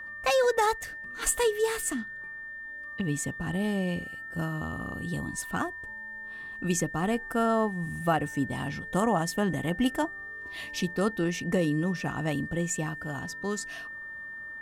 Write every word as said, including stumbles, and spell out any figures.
te-ai udat, asta-i viața. Vi se pare că e un sfat? Vi se pare că v-ar fi de ajutor o astfel de replică? Și totuși Găinușa avea impresia că a spus: